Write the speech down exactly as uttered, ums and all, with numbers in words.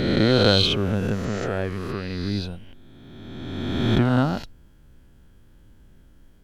Yes, for any reason. Do not.